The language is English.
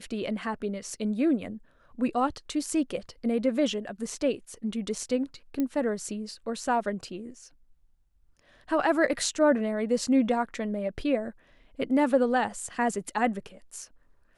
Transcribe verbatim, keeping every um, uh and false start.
safety and happiness in union, we ought to seek it in a division of the states into distinct confederacies or sovereignties. However extraordinary this new doctrine may appear, it nevertheless has its advocates.